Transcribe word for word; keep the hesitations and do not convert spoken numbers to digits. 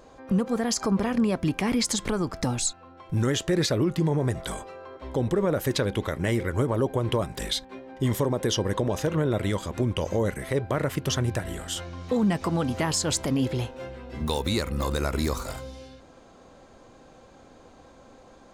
no podrás comprar ni aplicar estos productos. No esperes al último momento. Comprueba la fecha de tu carné y renuévalo cuanto antes. Infórmate sobre cómo hacerlo en larioja.org barra fitosanitarios. Una comunidad sostenible. Gobierno de La Rioja.